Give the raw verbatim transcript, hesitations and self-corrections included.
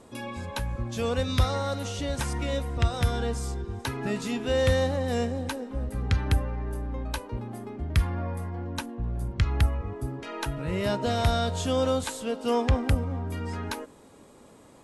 چون manushes que fares te jive Preadačo rozsvetos